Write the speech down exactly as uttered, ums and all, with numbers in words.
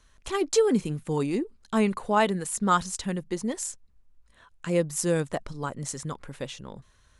"Can I do anything for you?" I inquired in the smartest tone of business. I observed that politeness is not professional.